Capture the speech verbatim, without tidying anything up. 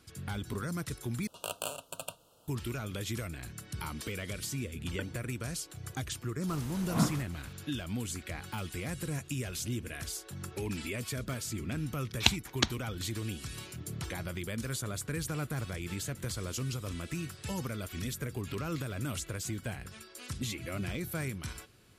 El programa que et convida Cultural de Girona. Amb Pere Garcia i Guillem Terribas explorem el món del cinema, la música, el teatre i els llibres. Un viatge apassionant pel teixit cultural gironí. Cada divendres a les tres de la tarda i dissabtes a les onze del matí obre la finestra cultural de la nostra ciutat. Girona F M.